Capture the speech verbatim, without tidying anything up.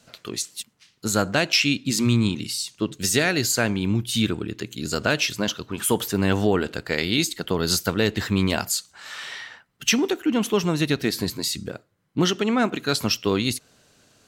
То есть задачи изменились. Тут взяли сами и мутировали такие задачи, знаешь, как у них собственная воля такая есть, которая заставляет их меняться. Почему так людям сложно взять ответственность на себя? Мы же понимаем прекрасно, что есть